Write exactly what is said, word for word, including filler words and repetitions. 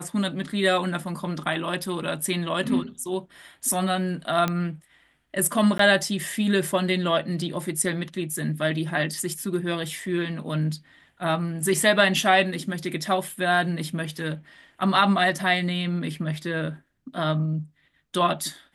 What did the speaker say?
hundert Mitglieder und davon kommen drei Leute oder zehn Leute oder so, sondern ähm, es kommen relativ viele von den Leuten, die offiziell Mitglied sind, weil die halt sich zugehörig fühlen und ähm, sich selber entscheiden, ich möchte getauft werden, ich möchte am Abendmahl teilnehmen, ich möchte ähm, dort